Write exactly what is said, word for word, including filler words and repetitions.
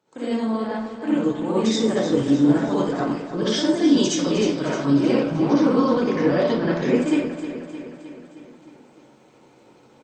Кримінологія приготуючися своїми наркотиками. Лише за ніч один браконьєр може виловити креветок на тридцять